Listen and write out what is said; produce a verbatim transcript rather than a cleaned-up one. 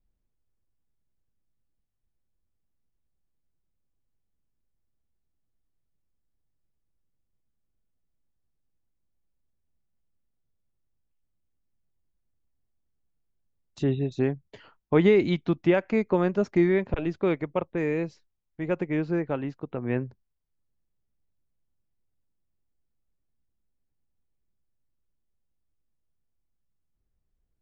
Sí, sí, sí. Oye, ¿y tu tía que comentas que vive en Jalisco, de qué parte es? Fíjate que yo soy de Jalisco también.